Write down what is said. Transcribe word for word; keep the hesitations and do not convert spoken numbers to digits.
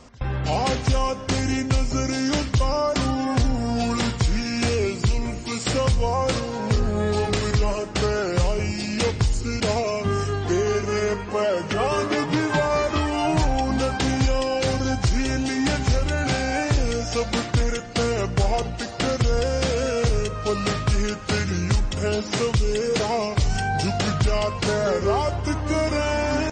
आजा तेरी नजर उतारूं, उलझी ये जुल्फ सवारूं, राते आई अप्सरा तेरे पे जान दीवारूं, नदियां और झील ये झरने सब तेरे पे बात करे, पलके तेरी उठे सवेरा झुक जाते रात करे।